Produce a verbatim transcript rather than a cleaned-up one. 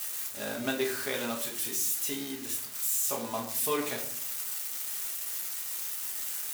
Men det skäller naturligtvis tid som man förr kan